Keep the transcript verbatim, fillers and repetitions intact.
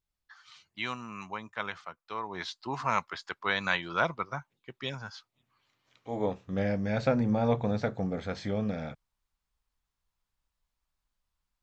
Y un buen calefactor o estufa, pues te pueden ayudar, ¿verdad? ¿Qué piensas? Hugo, me, me has animado con esa conversación a